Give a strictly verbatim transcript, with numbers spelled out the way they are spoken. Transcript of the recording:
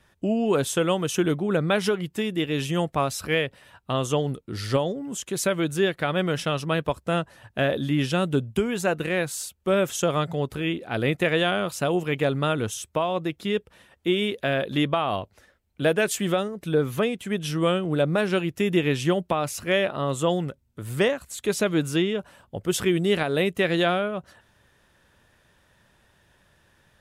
où, selon M. Legault, la majorité des régions passeraient en zone jaune, ce que ça veut dire quand même un changement important. Euh, les gens de deux adresses peuvent se rencontrer à l'intérieur. Ça ouvre également le sport d'équipe et euh, les bars. La date suivante, le vingt-huit juin, où la majorité des régions passeraient en zone verte, ce que ça veut dire, on peut se réunir à l'intérieur.